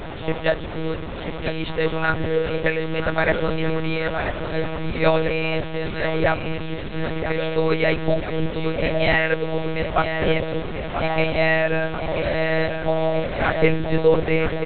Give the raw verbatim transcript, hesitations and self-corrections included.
que esteja na infelizmente aparece um dia violência, estou aí com quem era do movimento pacífico, quem era com aquele desordem